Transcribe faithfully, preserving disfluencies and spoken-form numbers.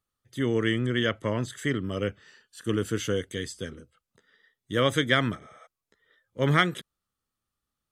trettio år yngre japansk filmare skulle försöka istället. Jag var för gammal. Om han